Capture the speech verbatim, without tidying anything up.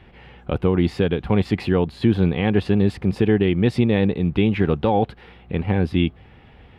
Authorities said that twenty-six-year-old Susan Anderson is considered a missing and endangered adult and has the